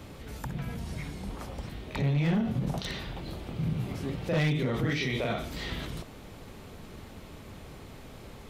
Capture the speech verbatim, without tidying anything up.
Kenya? Thank you, I appreciate that.